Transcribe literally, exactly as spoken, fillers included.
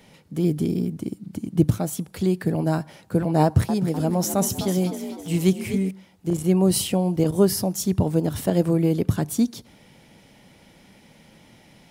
des, des, des, des principes clés que l'on a, que l'on a appris, mais vraiment s'inspirer du vécu, des émotions, des ressentis pour venir faire évoluer les pratiques.